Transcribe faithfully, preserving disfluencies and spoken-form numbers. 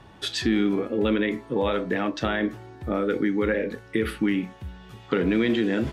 to eliminate a lot of downtime uh, that we would have if we put a new engine in.